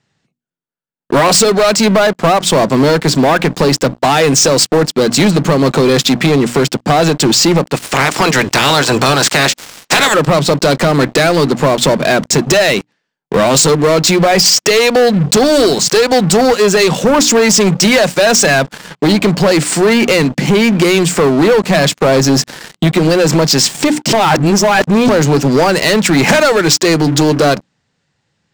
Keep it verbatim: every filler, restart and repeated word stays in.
We're also brought to you by PropSwap, America's marketplace to buy and sell sports bets. Use the promo code S G P on your first deposit to receive up to five hundred dollars in bonus cash. Head over to prop swap dot com or download the PropSwap app today. We're also brought to you by Stable Duel. Stable Duel is a horse racing D F S app where you can play free and paid games for real cash prizes. You can win as much as fifteen dollars with one entry. Head over to stable duel dot com.